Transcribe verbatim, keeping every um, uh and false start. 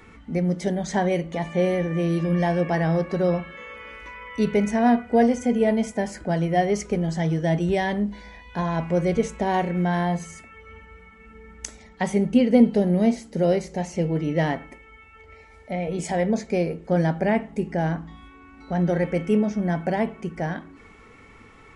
de mucho no saber qué hacer, de ir de un lado para otro, y pensaba cuáles serían estas cualidades que nos ayudarían a poder estar más, a sentir dentro nuestro esta seguridad. Eh, y sabemos que con la práctica, cuando repetimos una práctica,